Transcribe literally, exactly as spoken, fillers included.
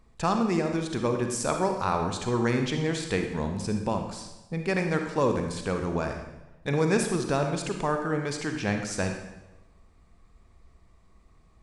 Tom and the others devoted several hours to arranging their staterooms and bunks and getting their clothing stowed away. And when this was done, Mister Parker and Mister Jenks said,